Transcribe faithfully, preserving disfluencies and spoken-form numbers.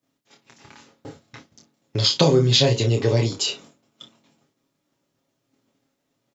ну что вы мешаете мне говорить